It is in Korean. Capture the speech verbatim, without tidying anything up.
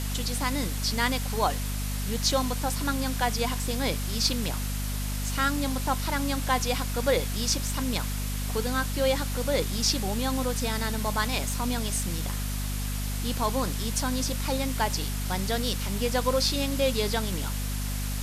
주지사는 지난해 구월 유치원부터 삼 학년까지의 학생을 이십 명, 사 학년부터 팔 학년까지의 학급을 이십삼 명, 고등학교의 학급을 이십오 명으로 제한하는 법안에 서명했습니다. 이 법은 이천이십팔 년까지 완전히 단계적으로 시행될 예정이며